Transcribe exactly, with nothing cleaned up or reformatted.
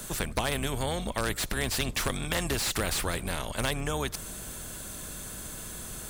and buy a new home are experiencing tremendous stress right now, and I know it's